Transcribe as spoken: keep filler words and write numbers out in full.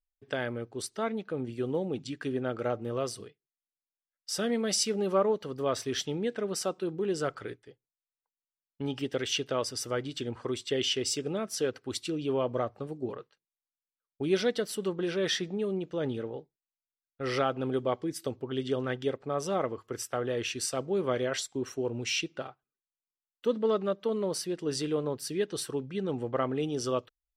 питаемое кустарником, вьюном и дикой виноградной лозой. Сами массивные ворота в два с лишним метра высотой были закрыты. Никита рассчитался с водителем хрустящей ассигнацией и отпустил его обратно в город. Уезжать отсюда в ближайшие дни он не планировал. С жадным любопытством поглядел на герб Назаровых, представляющий собой варяжскую форму щита. Тот был однотонного светло-зеленого цвета с рубином в обрамлении золотой